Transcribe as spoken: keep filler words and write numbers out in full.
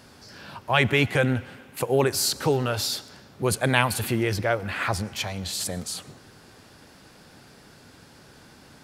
iBeacon, for all its coolness, was announced a few years ago and hasn't changed since.